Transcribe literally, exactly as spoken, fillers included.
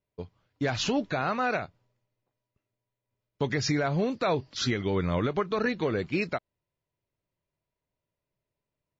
y a su Cámara. Porque si la Junta, si el gobernador de Puerto Rico le quita